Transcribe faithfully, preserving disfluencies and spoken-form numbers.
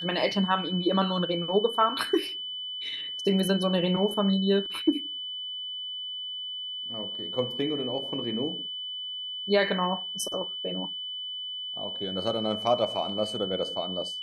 Meine Eltern haben irgendwie immer nur ein Renault gefahren. Deswegen, wir sind so eine Renault-Familie. Ah, okay. Kommt Twingo denn auch von Renault? Ja, genau. Ist auch Renault. Ah, okay. Und das hat dann dein Vater veranlasst oder wer das veranlasst?